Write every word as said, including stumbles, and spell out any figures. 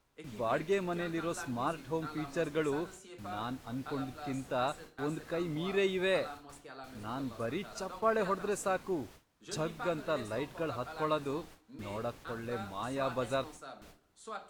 ಬಾಡಿಗೆ ಮನೆಯಲ್ಲಿರೋ smart home ಫೀಚರ್ಗಳು ನಾನ್ ಅನ್ಕೊಂಡಿದ್ಕಿಂತ ಒಂದ್ ಕೈ ಮೀರೇ ಇವೆ. ನಾನ್ ಬರೀ ಚಪ್ಪಾಳೆ ಹೊಡೆದ್ರೆ ಸಾಕು, ಛಗ್ ಅಂತ ಲೈಟ್ಗಳು ಹತ್ಕೊಳ್ಳೋದು ನೋಡಕ್ಕೊಳ್ಳೆ ಮಾಯಾ ಬಜಾರ್.